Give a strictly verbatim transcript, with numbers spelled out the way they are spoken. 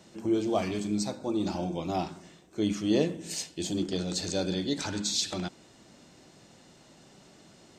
보여주고 알려주는 사건이 나오거나 그 이후에 예수님께서 제자들에게 가르치시거나